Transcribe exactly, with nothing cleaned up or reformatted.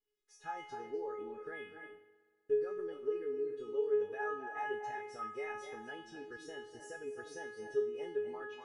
tied to the war in Ukraine. The government later moved to lower the value-added tax on gas from nineteen percent to seven percent until the end of March